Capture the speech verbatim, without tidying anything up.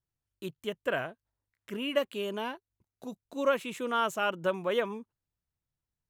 इत्यत्र क्रीडकेन कुक्कुरशिशुना सार्धं वयं